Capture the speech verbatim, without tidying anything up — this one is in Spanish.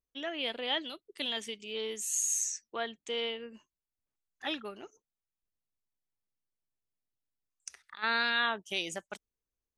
la vida real, ¿no? Porque en la serie es Walter algo, ¿no? Ah, ok, esa parte.